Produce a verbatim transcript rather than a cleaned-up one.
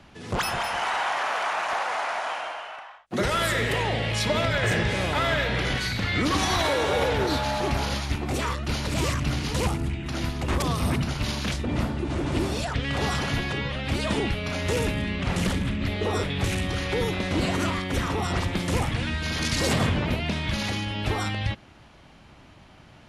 drei, zwei, eins, los!